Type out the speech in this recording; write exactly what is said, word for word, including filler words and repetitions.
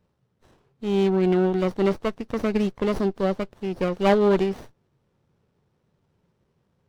Eh, bueno, las buenas prácticas agrícolas son todas aquellas labores